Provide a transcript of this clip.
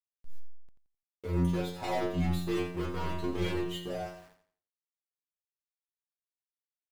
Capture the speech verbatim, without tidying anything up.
So just how do you think we're going to manage that?